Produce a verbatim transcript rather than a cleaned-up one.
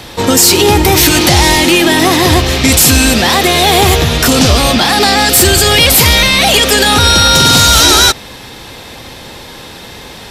教えて二人はいつまでこのまま続いてゆくの？